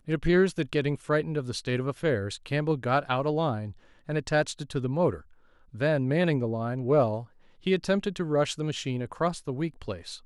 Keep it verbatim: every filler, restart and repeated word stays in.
It appears that getting frightened of the state of affairs, Campbell got out a line and attached it to the motor. Then, manning the line well, he attempted to rush the machine across the weak place.